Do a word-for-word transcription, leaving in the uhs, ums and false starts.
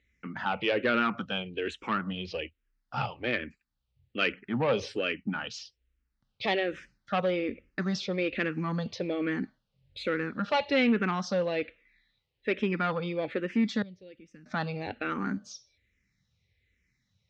I'm happy I got out, but then there's part of me is like, oh man, like it was like nice. Kind of probably, at least for me, kind of moment to moment sort of reflecting, but then also like thinking about what you want for the future. And so like you said, finding that balance.